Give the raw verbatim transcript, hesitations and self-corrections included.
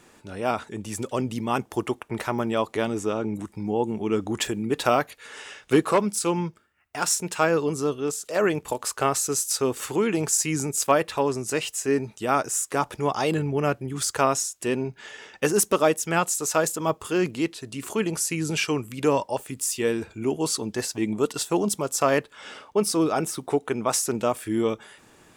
Naja, in diesen On-Demand-Produkten kann man ja auch gerne sagen, guten Morgen oder guten Mittag. Willkommen zum ersten Teil unseres Airing-Proxcastes zur Frühlingsseason zwanzig sechzehn. Ja, es gab nur einen Monat Newscast, denn es ist bereits März. Das heißt, im April geht die Frühlingsseason schon wieder offiziell los. Und deswegen wird es für uns mal Zeit, uns so anzugucken, was denn da für